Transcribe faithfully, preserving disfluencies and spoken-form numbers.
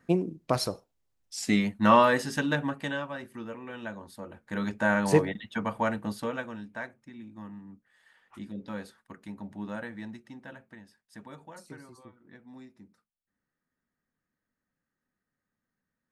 Fin, pasó. Sí, no, ese Zelda es más que nada para disfrutarlo en la consola. Creo que está como Sí, bien hecho para jugar en consola con el táctil y con, y con todo eso, porque en computador es bien distinta la experiencia. Se puede jugar, sí, pero sí, sí. es muy distinto.